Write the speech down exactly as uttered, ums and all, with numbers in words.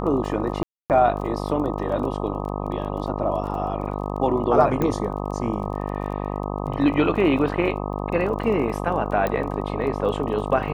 producción de chica es someter a los colombianos a trabajar por un dólar. A la minucia, sí. Yo lo que digo es que creo que esta batalla entre China y Estados Unidos va a